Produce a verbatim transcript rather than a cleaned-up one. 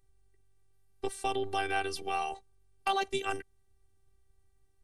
befuddled by that as well. I like the under